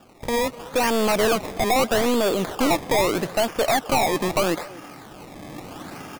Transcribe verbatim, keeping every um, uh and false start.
Stjernen måtte ellers forlade banen med en skulderskade i det første opgør i den bag.